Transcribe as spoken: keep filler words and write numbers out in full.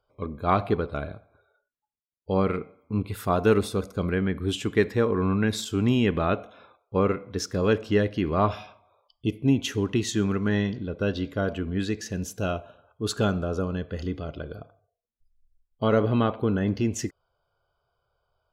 اور گا کے بتایا، اور ان کے فادر اس وقت کمرے میں گھس چکے تھے اور انہوں نے سنی یہ بات اور ڈسکور کیا کہ واہ، اتنی چھوٹی سی عمر میں لتا جی کا جو میوزک سینس تھا اس کا اندازہ انہیں پہلی بار لگا۔ اور اب ہم آپ کو نائنٹین سکس